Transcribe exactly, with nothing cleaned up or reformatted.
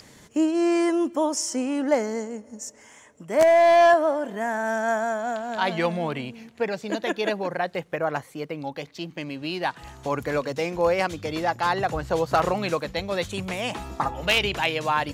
imposibles de borrar. Ay, yo morí. Pero si no te quieres borrar, te espero a las siete en O Que Chisme, mi vida. Porque lo que tengo es a mi querida Carla con ese bozarrón y lo que tengo de chisme es para comer y para llevar.